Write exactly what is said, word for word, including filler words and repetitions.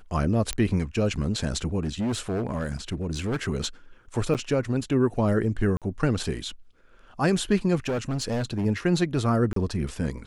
I am not speaking of judgments as to what is useful or as to what is virtuous, for such judgments do require empirical premises. I am speaking of judgments as to the intrinsic desirability of things.